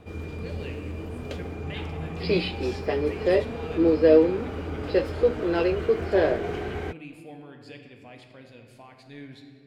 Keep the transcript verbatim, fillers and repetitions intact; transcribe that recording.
Příští stanice Muzeum přes vstup na linku C. Former executive vice president of Fox News